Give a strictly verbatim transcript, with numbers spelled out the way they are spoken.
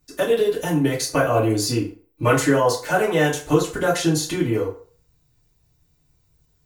Edited and mixed by Audio Z, Montreal's cutting-edge post-production studio.